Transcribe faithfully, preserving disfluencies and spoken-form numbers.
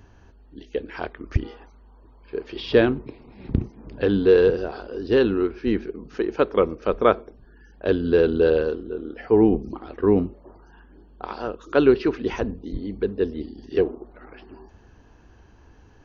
اللي كان حاكم فيه في الشام، زال في في فترة من فترات الحروب مع الروم، قال له شوف لي حد يبدل لي الجو.